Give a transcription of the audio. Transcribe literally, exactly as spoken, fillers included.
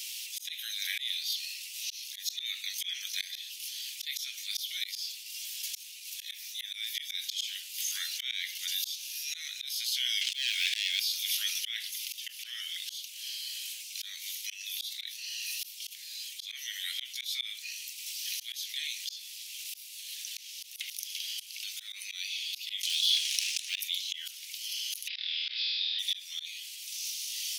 thicker than it is. It's not. I'm fine with that. It takes up less space. And yeah, they do that to show front and back, but it's not necessarily clear that, hey, this is the front and back of two products. Not what one looks like. So I'm going to go hook this up and play some games. I've got all my cables ready here. Redid my